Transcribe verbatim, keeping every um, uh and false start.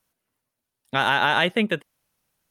I, I, I think that